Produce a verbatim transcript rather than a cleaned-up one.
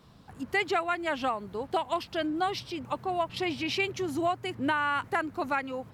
I te działania rządu to oszczędności około sześćdziesiąt złotych na tankowaniu